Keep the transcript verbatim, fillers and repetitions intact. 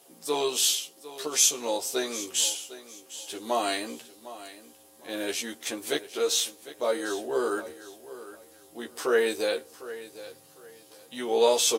those personal things to mind, and as you convict us by your word, we pray that you will also